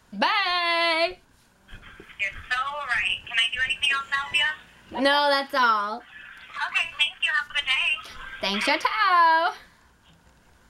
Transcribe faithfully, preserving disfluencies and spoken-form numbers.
Bye! You're so right. Can I do anything else to help you? No, that's all. Okay, thank you. Have a good day. Thanks, Chantal.